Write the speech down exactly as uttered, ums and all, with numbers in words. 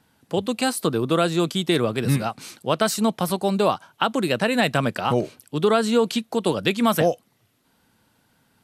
ポッドキャストでウドラジを聞いているわけですが、うん、私のパソコンではアプリが足りないためかウドラジを聞くことができません。